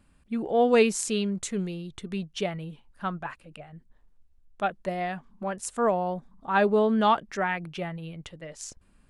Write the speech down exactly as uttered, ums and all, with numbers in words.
You always seemed to me to be Jenny come back again. But there, once for all, I will not drag Jenny into this.